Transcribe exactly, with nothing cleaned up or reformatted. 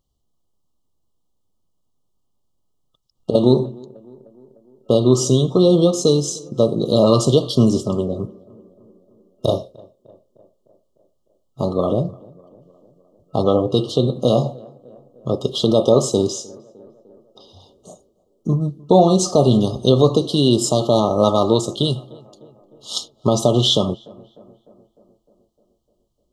Pego, pego o cinco e aí vem o seis. Da- Ela lança dia quinze, se não me engano. É, agora. Agora eu vou ter que chegar. É, vai ter que chegar até o seis. Bom, é isso, carinha. Eu vou ter que sair pra lavar a louça aqui. Mais tarde eu te chamo.